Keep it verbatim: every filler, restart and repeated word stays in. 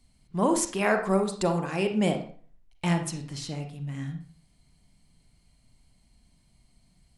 "Most scarecrows don't, I admit," answered the Shaggy Man.